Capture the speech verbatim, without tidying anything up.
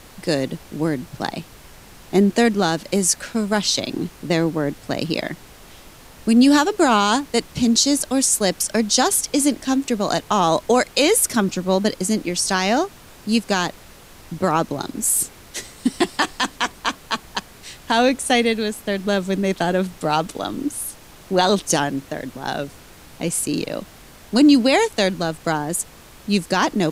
good wordplay. And Third Love is crushing their wordplay here. When you have a bra that pinches or slips or just isn't comfortable at all, or is comfortable but isn't your style, you've got Brablums. How excited was Third Love when they thought of Brablums? Well done, Third Love. I see you. When you wear Third Love bras, you've got no